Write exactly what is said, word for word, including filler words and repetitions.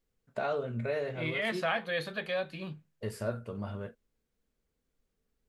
atado en redes, Y algo así. exacto, y eso te queda a ti. Exacto, más ver.